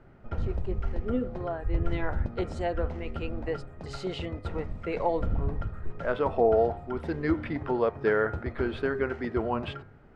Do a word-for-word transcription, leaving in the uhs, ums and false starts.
to get the new blood in there instead of making the decisions with the old group. As a whole, with the new people up there, because they're going to be the ones